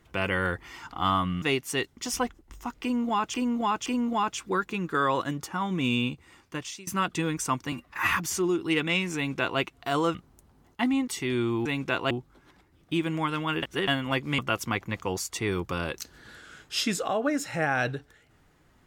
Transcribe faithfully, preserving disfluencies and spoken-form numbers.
better. Um, elevates it. Just like fucking watching, watching, watch Working Girl and tell me that she's not doing something absolutely amazing that like ele- I mean, to think that like even more than what it is, and like maybe that's Mike Nichols too, but she's always had